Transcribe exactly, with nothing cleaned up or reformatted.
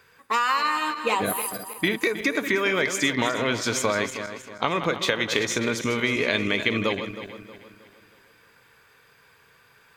Ah, yes. Yeah. You get, get the feeling like Steve Martin was just like, I'm going to put Chevy Chase in this movie and make him the